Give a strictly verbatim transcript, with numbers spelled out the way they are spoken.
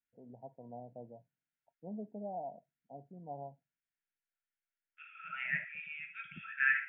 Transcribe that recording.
اللي حصل معايا كذا، ننزل كده عشرين مرة.